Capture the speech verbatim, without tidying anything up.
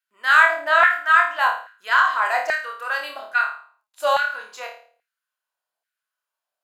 नाड नाड नाडला ह्या हाडाच्या दोतोरांनी म्हाका. चोर खंयचे.